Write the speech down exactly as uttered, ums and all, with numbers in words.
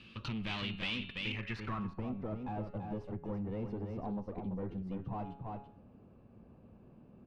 Silicon Valley Bank, they have just gone bankrupt as of this recording today, so this is almost like an emergency pod.